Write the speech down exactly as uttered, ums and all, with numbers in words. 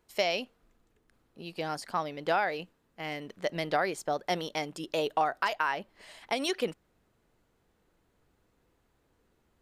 Faye. You can also call me Mendari, and that Mendari is spelled M E N D A R I I, and you can